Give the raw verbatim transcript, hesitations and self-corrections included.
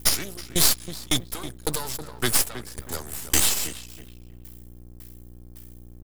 Живопись только должна представить нам вещи.